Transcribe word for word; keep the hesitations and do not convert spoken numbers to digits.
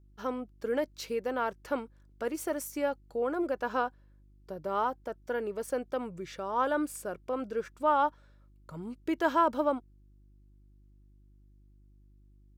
अहं तृणच्छेदनार्थं परिसरस्य कोणं गतः तदा तत्र निवसन्तं विशालं सर्पं दृष्ट्वा कम्पितः अभवम्।